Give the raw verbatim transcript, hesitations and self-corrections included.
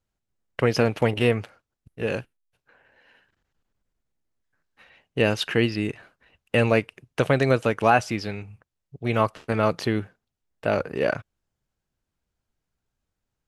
twenty-seven point game. Yeah. Yeah, it's crazy. And like the funny thing was like last season we knocked them out too. That yeah.